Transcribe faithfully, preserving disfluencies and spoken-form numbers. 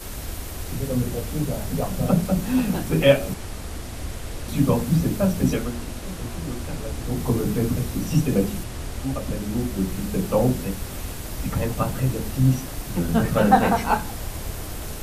C'est comme le papier d'un jardin. Supporte plus, c'est pas spécialement donc comme le fait presque systématique. Après le mot depuis septembre, c'est quand même pas très optimiste.